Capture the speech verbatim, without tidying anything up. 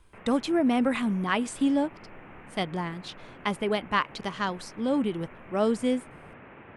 "Don't you remember how nice he looked?" said Blanche, as they went back to the house loaded with roses,